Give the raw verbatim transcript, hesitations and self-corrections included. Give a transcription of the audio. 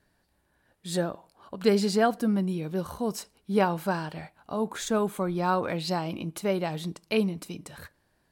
Zo, op dezezelfde manier wil God, jouw Vader, ook zo voor jou er zijn in tweeduizend eenentwintig.